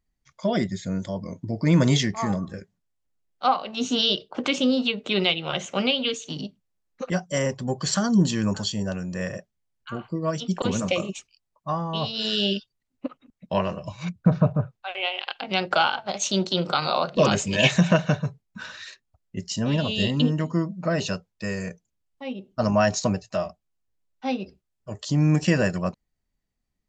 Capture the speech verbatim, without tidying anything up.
深いですよね、多分。僕今にじゅうきゅうなんあ、で。あ、私、今年にじゅうきゅうになります。おねよし。いや、えっと、僕さんじゅうの年になるんで、僕が1一個個上なんかな。下です。あいい。あ、あらら。あらら、なんか、親近感が湧きますね。そうですね。え、ちなみになんか電いい。力会社って、はい。あの前勤めてた、はい。勤務経済とか